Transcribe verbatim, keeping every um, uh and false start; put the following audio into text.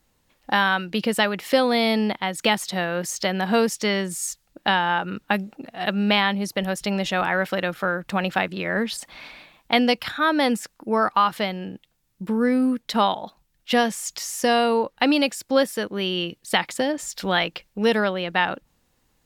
um, because I would fill in as guest host, and the host is um, a, a man who's been hosting the show, Ira Flatow, for twenty-five years. And the comments were often brutal, just so, I mean, explicitly sexist, like literally about